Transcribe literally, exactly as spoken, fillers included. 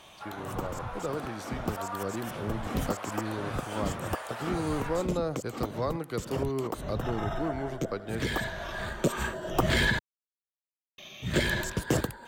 Ну, давайте действительно поговорим о акриловых ваннах. Акриловая ванна – это ванна, которую одной рукой может поднять